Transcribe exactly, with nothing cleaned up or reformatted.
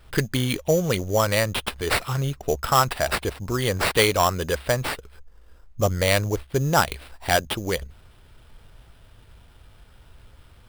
could be only one end to this unequal contest if Brian stayed on the defensive. The man with the knife had to win.